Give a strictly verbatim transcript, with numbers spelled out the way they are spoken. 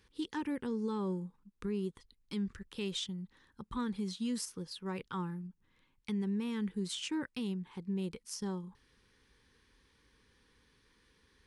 He uttered a low, breathed imprecation upon his useless right arm, and the man whose sure aim had made it so.